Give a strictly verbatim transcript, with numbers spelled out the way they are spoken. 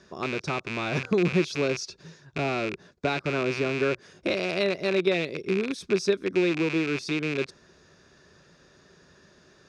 on the top of my wish list uh, back when I was younger. And, and again, who specifically will be receiving the